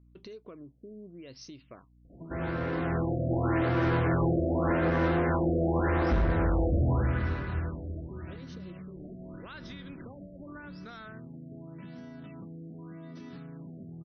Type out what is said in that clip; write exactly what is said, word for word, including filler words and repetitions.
yote kwa misingi ya sifa.